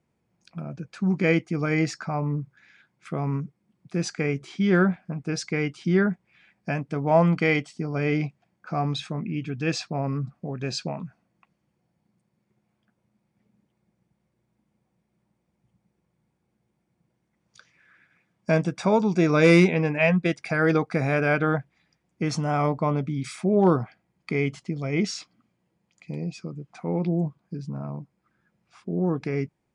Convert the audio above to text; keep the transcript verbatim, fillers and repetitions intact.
Uh, the two gate delays come from this gate here and this gate here, and the one gate delay comes from either this one or this one. And the total delay in an n bit carry look ahead adder is now going to be four gate delays. Okay, so the total is now four gate